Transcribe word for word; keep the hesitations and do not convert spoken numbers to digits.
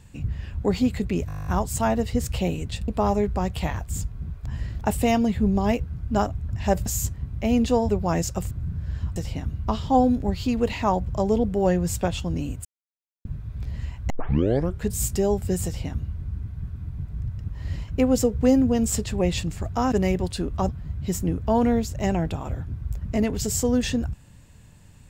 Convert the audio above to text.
where he could be outside of his cage, bothered by cats. A family who might not have Angel otherwise afforded him. A home where he would help a little boy with special needs. And could still visit him. It was a win-win situation for us, and able to uh, his new owners and our daughter. And it was a solution